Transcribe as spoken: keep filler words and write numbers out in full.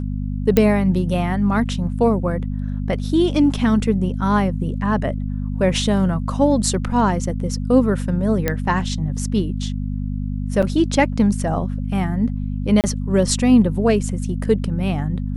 The Baron began marching forward, but he encountered the eye of the abbot, where shone a cold surprise at this overfamiliar fashion of speech. So he checked himself and, in as restrained a voice as he could command,